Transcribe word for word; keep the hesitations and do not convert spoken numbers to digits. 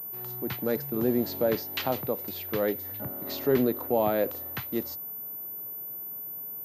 which makes the living space tucked off the street, extremely quiet, yet